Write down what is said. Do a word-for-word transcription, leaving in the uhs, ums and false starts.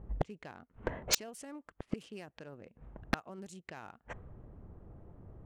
Říká, šel jsem k psychiatrovi a on říká,